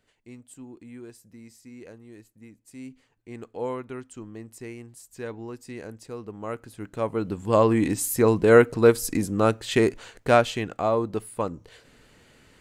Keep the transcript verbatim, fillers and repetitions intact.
into U S D C and U S D T in order to maintain stability until the market recovers. The value is still there. Cliffs is not cashing out the fund.